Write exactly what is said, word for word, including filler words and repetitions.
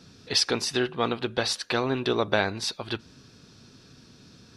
is considered one of the best Galindula bands of the